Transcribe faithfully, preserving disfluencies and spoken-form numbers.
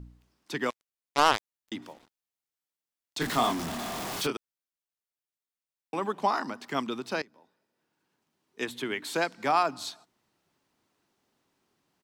to go find people to come to the only requirement to come to the table is to accept God's